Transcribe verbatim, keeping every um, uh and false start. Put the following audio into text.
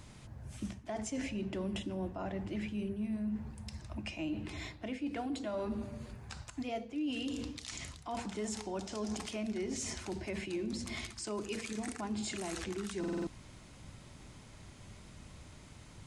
That's if you don't know about it. If you knew, okay. But if you don't know, there are three of these bottled candies for perfumes. So if you don't want to like lose your